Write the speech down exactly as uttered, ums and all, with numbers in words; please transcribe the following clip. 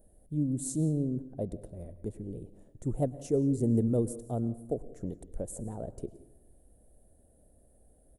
You seem, I declare bitterly, to have chosen the most unfortunate personality.